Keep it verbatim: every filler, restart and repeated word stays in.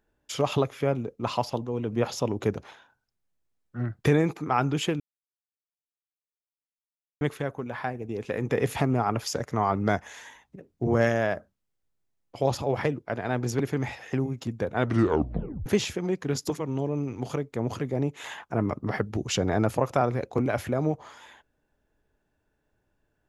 اشرح لك فيها اللي حصل بقى واللي بيحصل وكده. مم. تننت ما عندوش ال- فيها كل حاجه دي، لا انت افهم على نفسك نوعا ما. وهو هو حلو، انا انا بالنسبه لي فيلم حلو جدا. انا ما فيش فيلم كريستوفر نولان مخرج كمخرج يعني انا ما بحبوش، يعني انا اتفرجت على كل افلامه